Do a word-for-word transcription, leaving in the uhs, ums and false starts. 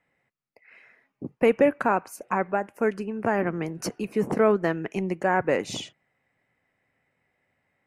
Paper cups are bad for the environment if you throw them in the garbage.